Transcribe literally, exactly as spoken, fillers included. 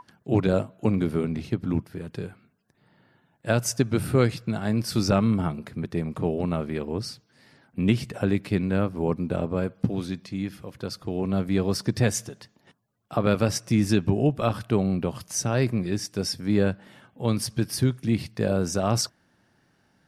oder ungewöhnliche Blutwerte. Ärzte befürchten einen Zusammenhang mit dem Coronavirus. Nicht alle Kinder wurden dabei positiv auf das Coronavirus getestet. Aber was diese Beobachtungen doch zeigen, ist, dass wir uns bezüglich der SARS